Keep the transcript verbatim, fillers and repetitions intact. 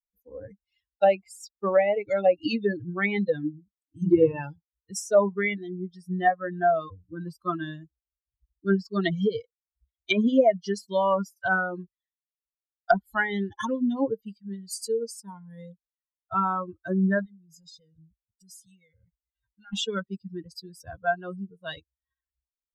before. Like sporadic or like even random. Yeah. It's so random, you just never know when it's gonna when it's gonna hit. And he had just lost um a friend. I don't know if he committed suicide. Um, another musician this year. I'm not sure if he committed suicide, but I know he was like